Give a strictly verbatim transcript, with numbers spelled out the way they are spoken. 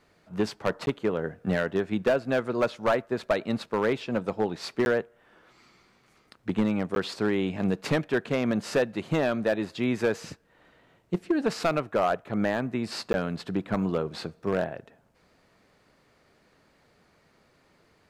this particular narrative. He does nevertheless write this by inspiration of the Holy Spirit. Beginning in verse three, and the tempter came and said to him, that is Jesus, if you're the Son of God, command these stones to become loaves of bread.